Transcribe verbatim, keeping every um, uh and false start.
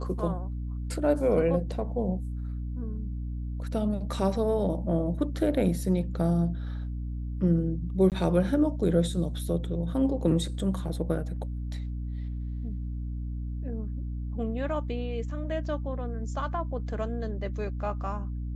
그거 어, 트래블 그거, 원래 타고 음, 그 다음에 가서 어, 호텔에 있으니까 음, 뭘 밥을 해 먹고 이럴 순 없어도 한국 음식 좀 가져가야 될 것 같아. 음. 음, 동유럽이 상대적으로는 싸다고 들었는데, 물가가.